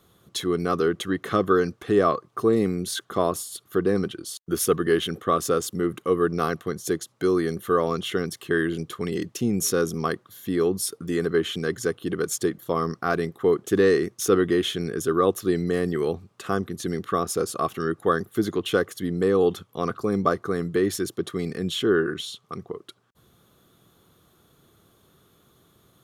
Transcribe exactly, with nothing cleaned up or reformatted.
to another to recover and pay out claims costs for damages. The subrogation process moved over nine point six billion dollars for all insurance carriers in twenty eighteen, says Mike Fields, the innovation executive at State Farm, adding, quote, "Today, subrogation is a relatively manual, time-consuming process, often requiring physical checks to be mailed on a claim-by-claim basis between insurers," unquote.